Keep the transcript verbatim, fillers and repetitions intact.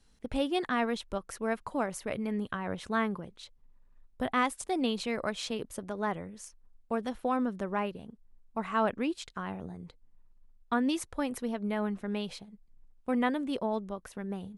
The pagan Irish books were of course written in the Irish language, but as to the nature or shapes of the letters, or the form of the writing, or how it reached Ireland, on these points we have no information, for none of the old books remain.